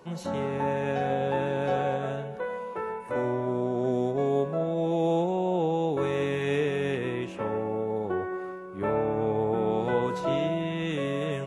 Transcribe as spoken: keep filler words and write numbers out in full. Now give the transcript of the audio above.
显父母为首有情。